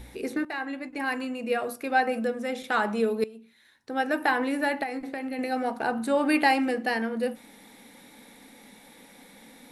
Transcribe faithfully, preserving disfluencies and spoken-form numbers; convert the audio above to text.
इसमें फैमिली पे ध्यान ही नहीं दिया, उसके बाद एकदम से शादी हो गई। तो मतलब फैमिली के साथ टाइम स्पेंड करने का मौका, अब जो भी टाइम मिलता है ना मुझे